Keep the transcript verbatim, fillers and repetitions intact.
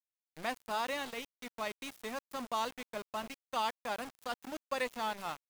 ਮੈਂ ਸਾਰਿਆਂ ਲਈ ਕਿਫਾਇਤੀ ਸਿਹਤ ਸੰਭਾਲ ਵਿਕਲਪਾਂ ਦੀ ਘਾਟ ਕਾਰਨ ਸੱਚਮੁੱਚ ਪਰੇਸ਼ਾਨ ਹਾਂ।